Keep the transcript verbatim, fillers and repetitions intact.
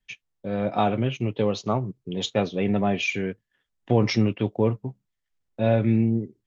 eh, armas no teu arsenal, neste caso ainda mais eh, pontos no teu corpo. Um,